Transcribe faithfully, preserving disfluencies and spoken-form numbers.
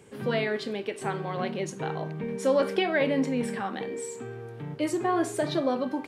flair to make it sound more like Isabelle. So let's get right into these comments. Isabelle is such a lovable